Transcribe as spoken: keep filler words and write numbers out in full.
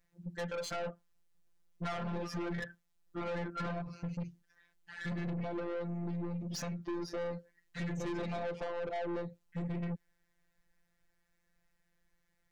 qué atrasado. No, no se ve. No lo veo en ningún sentido, se de nada favorable.